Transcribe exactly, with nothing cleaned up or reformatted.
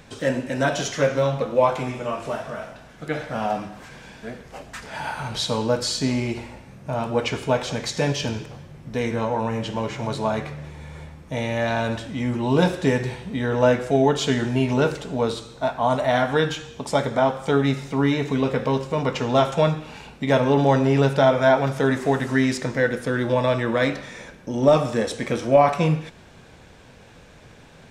and, and not just treadmill, but walking even on flat ground. Okay. Um, Great. So let's see uh, what your flexion extension data or range of motion was like. And you lifted your leg forward, so your knee lift was uh, on average, looks like about thirty-three if we look at both of them, but your left one, you got a little more knee lift out of that one, thirty-four degrees compared to thirty-one on your right. Love this, because walking,